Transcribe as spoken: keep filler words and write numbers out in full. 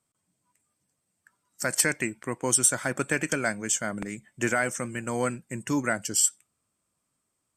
Facchetti proposes a hypothetical language family derived from Minoan in two branches.